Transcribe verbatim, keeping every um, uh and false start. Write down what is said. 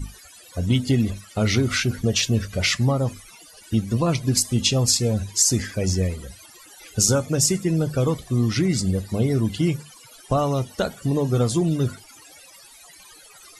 обитель оживших ночных кошмаров, и дважды встречался с их хозяином. За относительно короткую жизнь от моей руки пало так много разумных